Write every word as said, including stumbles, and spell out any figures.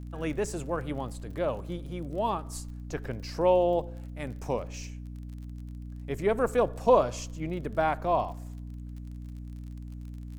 This is where he wants to go. He, he wants to control and push. If you ever feel pushed, you need to back off.